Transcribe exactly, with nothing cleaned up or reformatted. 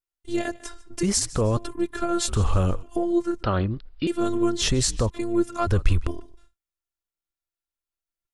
Yet this thought recurs to her all the time, even when she's talking with other people.